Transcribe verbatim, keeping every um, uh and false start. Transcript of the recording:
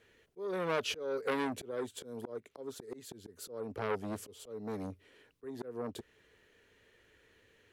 Well, in a nutshell, and in today's terms, like obviously Easter is an exciting part of the year for so many, brings everyone to